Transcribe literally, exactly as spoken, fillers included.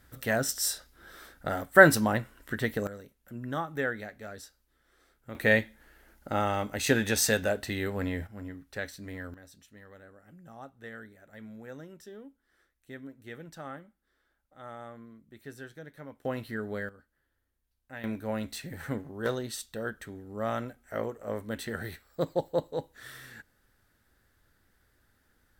guests, uh, friends of mine particularly. I'm not there yet, guys. Okay. Um, I should have just said that to you when you when you texted me or messaged me or whatever. I'm not there yet. I'm willing to, given given time, um, because there's going to come a point here where I'm going to really start to run out of material.